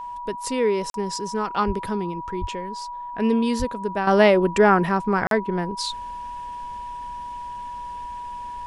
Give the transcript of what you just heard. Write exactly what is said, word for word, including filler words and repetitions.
But seriousness is not unbecoming in preachers, and the music of the ballet would drown half my arguments.